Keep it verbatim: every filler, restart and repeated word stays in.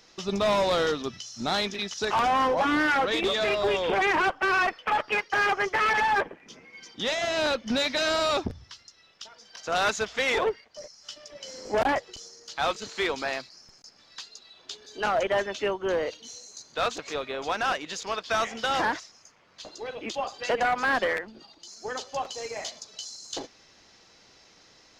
thousand dollars with ninety-six. Oh wow! Radio. Do you think we care about fucking thousand dollars? Yeah, nigga. So how's it feel? What? How's it feel, man? No, it doesn't feel good. Doesn't feel good? Why not? You just won a thousand dollars. Where the fuck they at? It don't matter. Where the fuck they at?